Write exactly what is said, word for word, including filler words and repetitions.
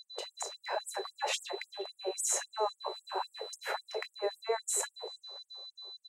just because the question can be so uh, predictive, very simple.